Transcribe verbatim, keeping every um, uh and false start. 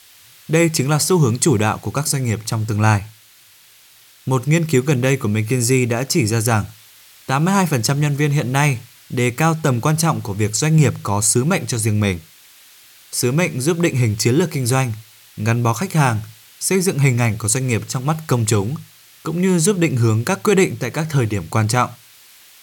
Đây chính là xu hướng chủ đạo của các doanh nghiệp trong tương lai. Một nghiên cứu gần đây của McKinsey đã chỉ ra rằng tám mươi hai phần trăm nhân viên hiện nay đề cao tầm quan trọng của việc doanh nghiệp có sứ mệnh cho riêng mình. Sứ mệnh giúp định hình chiến lược kinh doanh, gắn bó khách hàng, xây dựng hình ảnh của doanh nghiệp trong mắt công chúng, cũng như giúp định hướng các quyết định tại các thời điểm quan trọng.